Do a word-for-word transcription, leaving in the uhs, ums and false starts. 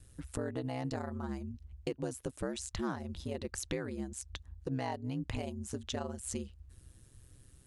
Ferdinand Armine, it was the first time he had experienced the maddening pangs of jealousy.